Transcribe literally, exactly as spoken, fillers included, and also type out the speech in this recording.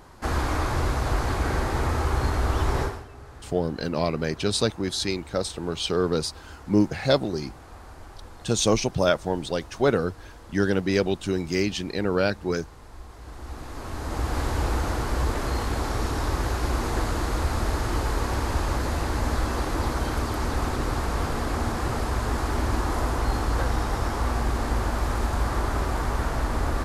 Form and automate, just like we've seen customer service move heavily to social platforms like Twitter. You're going to be able to engage and interact with